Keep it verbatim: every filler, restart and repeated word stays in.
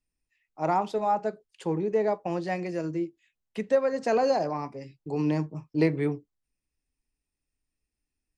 आराम से वहां तक छोड़ भी देगा, पहुंच जाएंगे जल्दी। कितने बजे चला जाए वहां पे घूमने लेक व्यू?